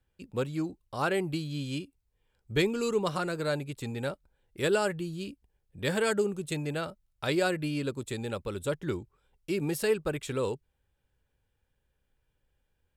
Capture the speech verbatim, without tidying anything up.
మరియు are and D ఈ ఈ, బెంగళూరు మహానగరానికి చెందిన ఎల్ ఆర్ డి ఈ, డెహ్రాడూన్ కు చెందిన ఐ ఆర్ డి ఈ లకు చెందిన పలు జట్లు ఈ మిసైల్ పరీక్షలో